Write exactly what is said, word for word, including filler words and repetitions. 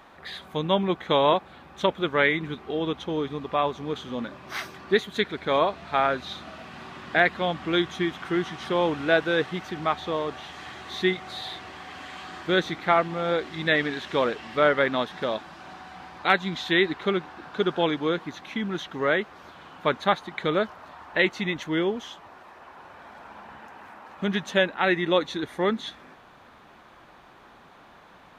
Phenomenal car, top of the range with all the toys and all the bells and whistles on it. This particular car has aircon, Bluetooth, cruise control, leather, heated massage, seats, Versi camera, you name it, it's got it. Very, very nice car. As you can see, the colour, colour bodywork is Cumulus grey, fantastic colour, eighteen inch wheels, one hundred ten L E D lights at the front,